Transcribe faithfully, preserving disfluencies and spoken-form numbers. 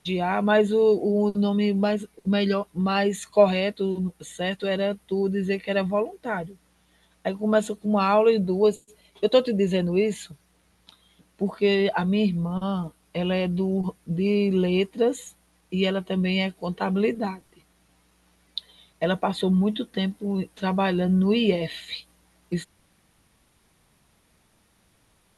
de A, mas o, o nome mais melhor, mais correto, certo, era tu dizer que era voluntário. Aí começa com uma aula e duas. Eu estou te dizendo isso porque a minha irmã, ela é do, de letras e ela também é contabilidade. Ela passou muito tempo trabalhando no I F.